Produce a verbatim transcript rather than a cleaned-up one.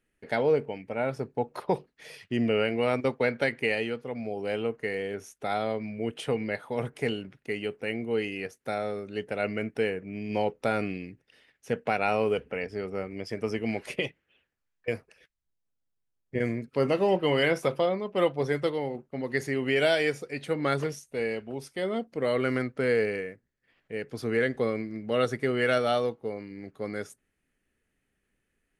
acabo de comprar hace poco y me vengo dando cuenta que hay otro modelo que está mucho mejor que el que yo tengo y está literalmente no tan separado de precio. O sea, me siento así como que, eh, em, pues no como que me hubieran estafado, ¿no? Pero pues siento como, como que si hubiera es- hecho más este búsqueda, probablemente eh, pues hubieran con, ahora sí que hubiera dado con, con este.